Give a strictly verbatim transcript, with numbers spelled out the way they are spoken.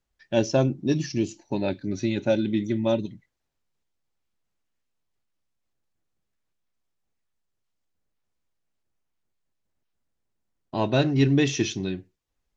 Yani sen ne düşünüyorsun bu konu hakkında? Senin yeterli bilgin vardır. Aa, ben yirmi beş yaşındayım.